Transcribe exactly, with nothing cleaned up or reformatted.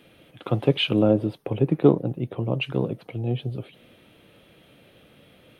It contextualizes political and ecological explanations of